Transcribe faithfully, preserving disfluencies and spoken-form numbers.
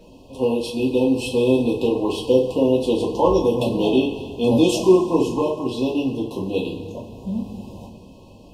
Parents need to understand that there were spec parents as a part of the committee, and this group was representing the committee.